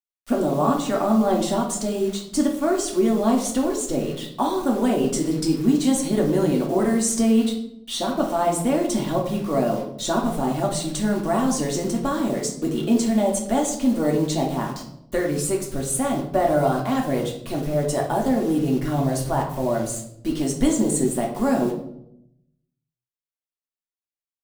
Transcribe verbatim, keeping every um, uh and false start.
From the launch your online shop stage, to the first real-life store stage, all the way to the did we just hit a million orders stage, Shopify's there to help you grow. Shopify helps you turn browsers into buyers with the internet's best converting checkout. thirty-six percent better on average compared to other leading commerce platforms. Because businesses that grow